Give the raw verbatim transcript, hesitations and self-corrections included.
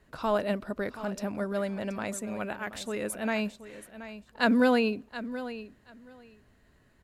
call it inappropriate content, we're really minimizing what it actually is. And I, I'm really, I'm really, I'm really.